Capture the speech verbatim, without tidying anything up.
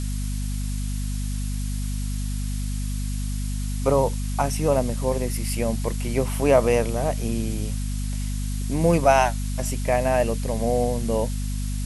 Bro, ha sido la mejor decisión porque yo fui a verla y muy básica, nada del otro mundo.